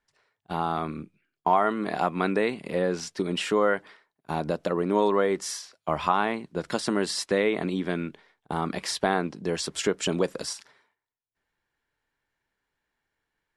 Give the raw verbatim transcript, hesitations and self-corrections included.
Um, ARM uh, Monday is to ensure uh, that the renewal rates are high, that customers stay and even um, expand their subscription with us.